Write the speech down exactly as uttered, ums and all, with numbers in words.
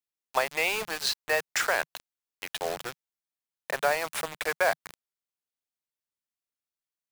My name is Ned Trent, he told her, and I am from Quebec.